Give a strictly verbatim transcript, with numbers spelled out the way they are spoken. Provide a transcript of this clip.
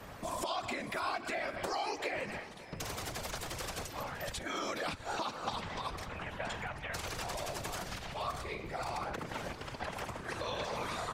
fucking goddamn broken! Dude! Oh my fucking god!